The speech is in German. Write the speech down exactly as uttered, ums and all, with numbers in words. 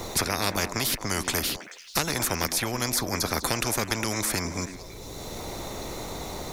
unsere Arbeit nicht möglich. Alle Informationen zu unserer Kontoverbindung finden